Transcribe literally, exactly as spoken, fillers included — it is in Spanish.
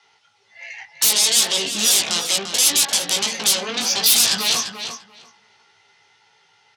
A la edad del hierro temprana pertenecen algunos hallazgos